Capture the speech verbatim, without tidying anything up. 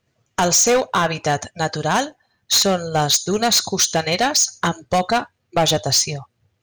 El seu hàbitat natural són les dunes costaneres amb poca vegetació.